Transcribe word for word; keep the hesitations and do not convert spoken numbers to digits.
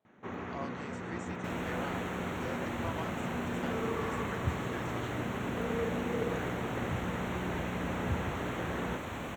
On his visit to Tehran, the diplomats emphasized the strengthened relationship.